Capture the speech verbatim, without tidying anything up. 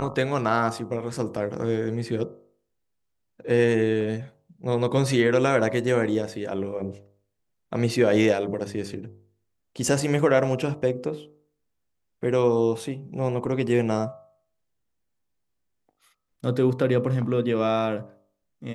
No tengo nada así para resaltar de, de mi ciudad. Eh, no, no considero la verdad que llevaría así algo al- a mi ciudad ideal, por así decirlo. Quizás sí mejorar muchos aspectos, pero sí, no, no creo que lleve nada. ¿No te gustaría, por ejemplo, llevar